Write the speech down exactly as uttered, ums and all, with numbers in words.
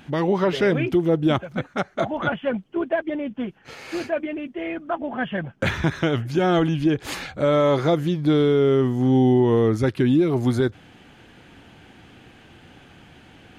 Baruch Hashem, oui, tout va bien. Baruch Hashem, tout a bien été. Tout a bien été, Baruch Hashem. Bien, Olivier. Euh, ravi de vous accueillir. Vous êtes